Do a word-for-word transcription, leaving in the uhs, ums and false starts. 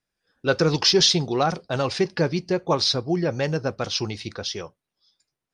La traducció és singular en el fet que evita qualsevulla mena de personificació.